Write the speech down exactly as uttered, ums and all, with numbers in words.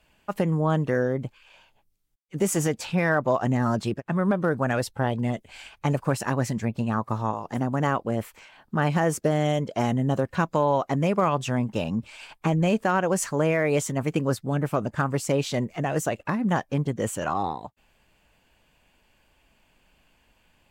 often wondered, this is a terrible analogy, but I'm remembering when I was pregnant, and of course I wasn't drinking alcohol, and I went out with my husband and another couple, and they were all drinking, and they thought it was hilarious and everything was wonderful in the conversation. And I was like, I'm not into this at all.